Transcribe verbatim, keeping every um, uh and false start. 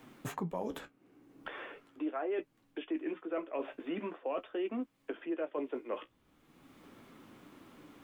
aufgebaut? Die Reihe besteht insgesamt aus sieben Vorträgen. Vier davon sind noch